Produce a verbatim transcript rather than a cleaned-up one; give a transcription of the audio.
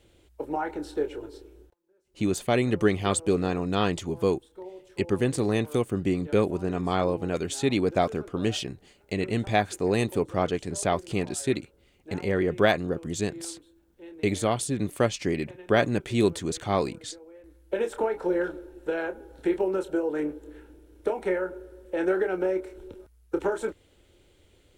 of my constituency. He was fighting to bring House Bill nine oh nine to a vote. It prevents a landfill from being built within a mile of another city without their permission, and it impacts the landfill project in South Kansas City, an area Bratton represents. Exhausted and frustrated, Bratton appealed to his colleagues. And it's quite clear that people in this building don't care, and they're going to make the person